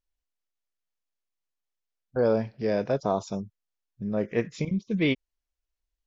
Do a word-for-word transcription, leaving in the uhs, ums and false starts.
Really? Yeah, that's awesome. And like it seems to be.